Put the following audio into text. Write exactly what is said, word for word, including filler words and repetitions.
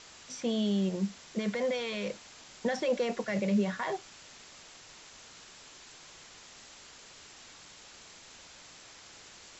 Sí, depende, no sé en qué época querés viajar.